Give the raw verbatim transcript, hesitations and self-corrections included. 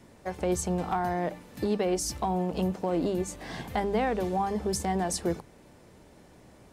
We're facing our eBay's own employees, and they're the one who send us requests.